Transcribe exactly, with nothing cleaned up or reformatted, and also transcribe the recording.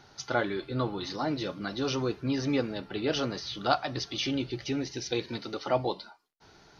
Австралию и Новую Зеландию обнадеживает неизменная приверженность Суда обеспечению эффективности своих методов работы.